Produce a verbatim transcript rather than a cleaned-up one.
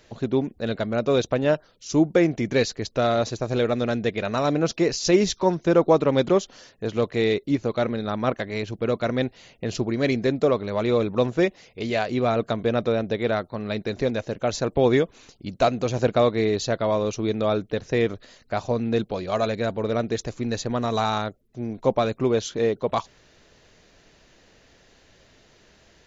Ojitum, en el Campeonato de España sub veintitrés, que está, se está celebrando en Antequera. Nada menos que seis coma cero cuatro metros es lo que hizo Carmen, la marca que superó Carmen en su primer intento, lo que le valió el bronce. Ella iba al Campeonato de Antequera con la intención de acercarse al podio y tanto se ha acercado que se ha acabado subiendo al tercer cajón del podio. Ahora le queda por delante este fin de semana la Copa de Clubes, eh, Copa